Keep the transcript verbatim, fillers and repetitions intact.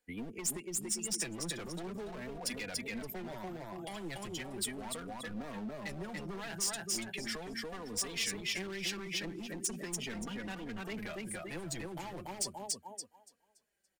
Is the, is the easiest and most affordable way to get a beautiful lawn. All you have to do is water, water, mow, and they'll do the rest. Weed control, fertilization, aeration, and even some things you might not even think of. They'll do all of it.